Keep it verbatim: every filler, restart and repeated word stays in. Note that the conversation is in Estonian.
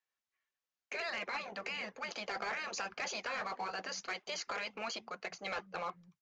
Küll ei paindu keel puldi taga rõõmsalt käsi taeva poole tõstvaid diskorütmuusikuteks nimetama.